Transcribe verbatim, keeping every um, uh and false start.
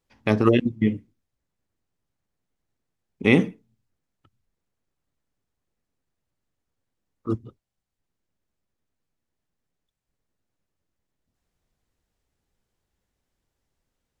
اعتبار كبير. ايه؟